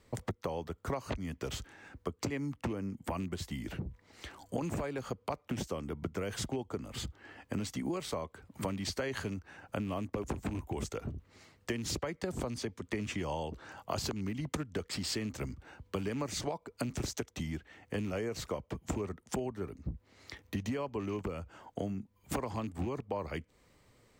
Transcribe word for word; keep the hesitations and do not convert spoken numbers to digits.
afbetaalde kragmeters beklemtoon wanbestuur. Onveilige padtoestande bedreig skoolkinders en is die oorsaak van die styging in landbouvervoerkoste. Ten spyte van sy potensiaal as 'n mielieproduksiesentrum, belemmer swak infrastruktuur en leierskap voor vordering. Die D A beloof om verantwoordbaarheid